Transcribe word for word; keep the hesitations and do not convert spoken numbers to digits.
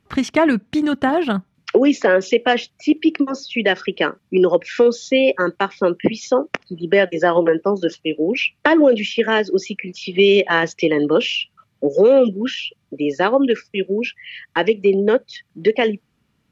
Priska, le pinotage ? Oui, c'est un cépage typiquement sud-africain. Une robe foncée, un parfum puissant qui libère des arômes intenses de fruits rouges. Pas loin du Shiraz, aussi cultivé à Stellenbosch. Rond en bouche, des arômes de fruits rouges avec des notes d'eucalyptus